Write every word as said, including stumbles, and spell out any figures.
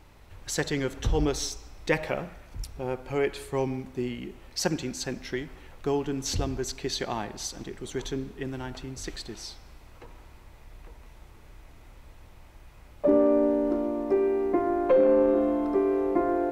a setting of Thomas Dekker, a poet from the seventeenth century, Golden Slumbers Kiss Your Eyes, and it was written in the nineteen sixties.